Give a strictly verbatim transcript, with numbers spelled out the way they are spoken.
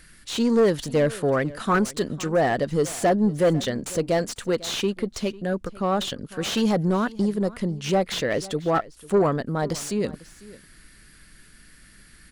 She lived, therefore, in constant dread of his sudden vengeance, against which she could take no precaution, for she had not even a conjecture as to what form it might assume.